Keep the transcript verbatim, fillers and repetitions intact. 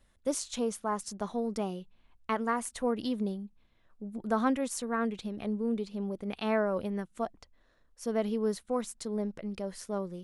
This chase lasted the whole day. At last, toward evening, the hunters surrounded him and wounded him with an arrow in the foot, so that he was forced to limp and go slowly.